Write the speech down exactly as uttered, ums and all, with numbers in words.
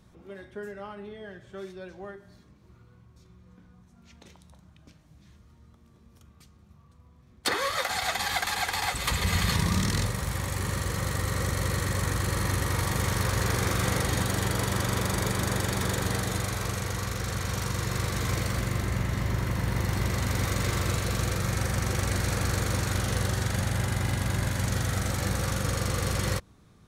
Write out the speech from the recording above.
We're going to turn it on here and show you that it works.